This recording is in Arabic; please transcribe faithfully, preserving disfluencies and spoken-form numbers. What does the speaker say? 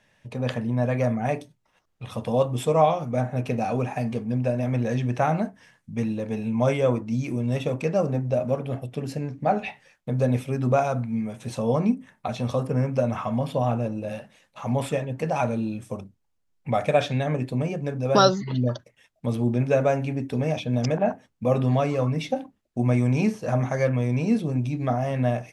كده خلينا راجع معاكي الخطوات بسرعة. يبقى احنا كده أول حاجة بنبدأ نعمل العيش بتاعنا بال... بالمية والدقيق والنشا وكده، ونبدأ برضو نحط له سنة ملح. نبدأ نفرده بقى بم- في صواني عشان خاطر نبدأ نحمصه على ال... نحمصه يعني كده على الفرن. وبعد كده عشان نعمل التومية بنبدأ بقى نجيب مظبوط. ال- مظبوط، بنبدأ بقى نجيب التومية عشان نعملها برضو مية ونشا ومايونيز. أهم حاجة المايونيز، ونجيب معانا